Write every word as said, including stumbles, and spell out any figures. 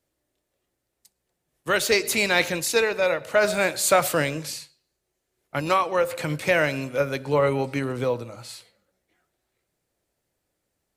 Verse eighteen, I consider that our present sufferings are not worth comparing that the glory will be revealed in us.